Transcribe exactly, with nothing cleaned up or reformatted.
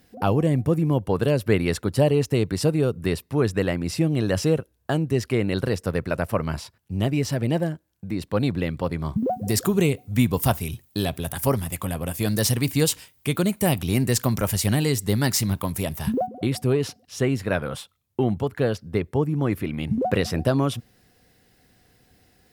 Ahora en Podimo podrás ver y escuchar este episodio después de la emisión en la SER antes que en el resto de plataformas. Nadie sabe nada, disponible en Podimo. Descubre Vivo Fácil, la plataforma de colaboración de servicios que conecta a clientes con profesionales de máxima confianza. Esto es seis grados, un podcast de Podimo y Filmin. Presentamos...